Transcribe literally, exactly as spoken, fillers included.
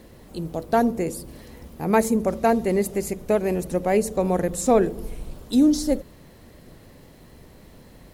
importantes, la más importante en este sector de nuestro país como Repsol, y un sector